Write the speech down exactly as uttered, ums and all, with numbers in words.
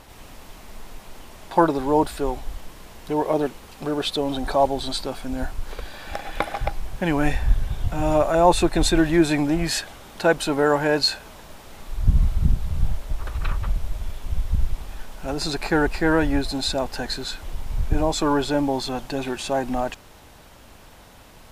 part of the road fill. There were other river stones and cobbles and stuff in there. Anyway, uh, I also considered using these types of arrowheads. Uh, this is a caracara used in South Texas. It also resembles a desert side notch.